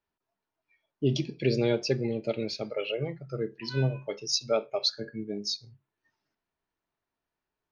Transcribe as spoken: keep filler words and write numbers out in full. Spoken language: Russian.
Египет признает те гуманитарные соображения, которые призваны воплотить в себя Оттавская конвенция.